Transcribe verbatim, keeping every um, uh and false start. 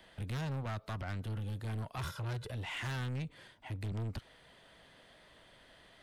قرقانو. بعد طبعا دوري قرقانو اخرج الحامي حق المنطقة